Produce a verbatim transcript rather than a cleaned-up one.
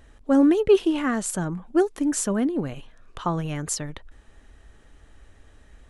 "Well, maybe he has some. We'll think so anyway," Polly answered.